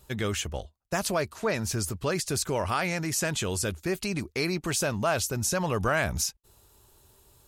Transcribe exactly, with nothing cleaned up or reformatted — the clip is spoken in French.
negotiable. That's why Quince is the place to score high-end essentials at fifty to eighty percent less than similar brands.